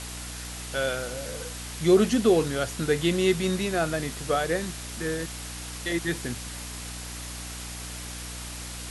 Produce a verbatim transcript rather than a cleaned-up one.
Ee, yorucu da olmuyor aslında. Gemiye bindiğin andan itibaren e, şeydesin.